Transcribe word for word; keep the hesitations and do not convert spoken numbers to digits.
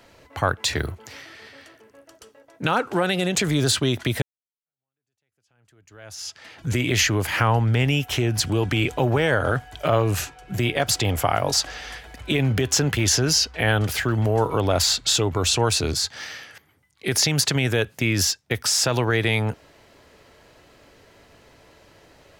part two. Not running an interview this week because to address the issue of how many kids will be aware of the Epstein files in bits and pieces and through more or less sober sources. It seems to me that these accelerating